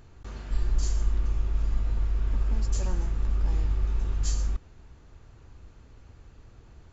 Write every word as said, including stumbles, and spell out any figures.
какая сторона такая